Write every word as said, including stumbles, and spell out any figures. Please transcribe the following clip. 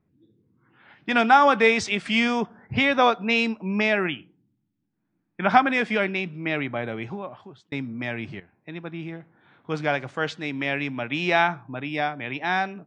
You know, nowadays, if you hear the name Mary, you know, how many of you are named Mary, by the way? Who, who's named Mary here? Anybody here? Who's got like a first name Mary? Maria, Maria, Mary Ann,